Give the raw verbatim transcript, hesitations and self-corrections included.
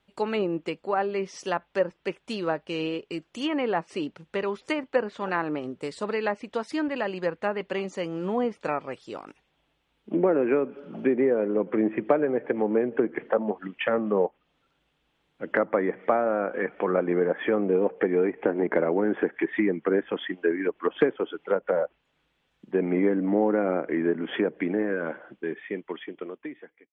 comente cuál es la perspectiva que eh, tiene la C I P, pero usted personalmente, sobre la situación de la libertad de prensa en nuestra región. Bueno, yo diría lo principal en este momento y que estamos luchando a capa y espada es por la liberación de dos periodistas nicaragüenses que siguen presos sin debido proceso. Se trata de Miguel Mora y de Lucía Pineda de cien por ciento Noticias. Que